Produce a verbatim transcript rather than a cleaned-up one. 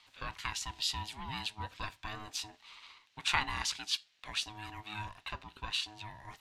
the podcast episodes where we use work-life balance, and we'll try and ask each person we interview a couple of questions or, or